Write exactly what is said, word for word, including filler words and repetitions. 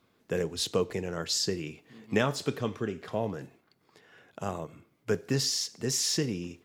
that it was spoken in our city. Mm-hmm. Now it's become pretty common. Um, but this this city